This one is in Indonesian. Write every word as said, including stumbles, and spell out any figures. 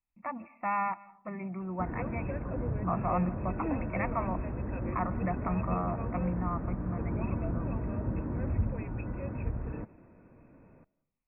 kita bisa beli duluan aja gitu. Kalau soal on the spot aku mikirnya kalau harus datang ke terminal apa gimana gitu.